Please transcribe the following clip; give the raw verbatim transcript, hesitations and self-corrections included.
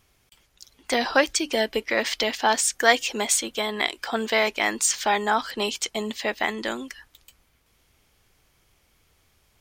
Der heutige Begriff der fast gleichmäßigen Konvergenz war noch nicht in Verwendung.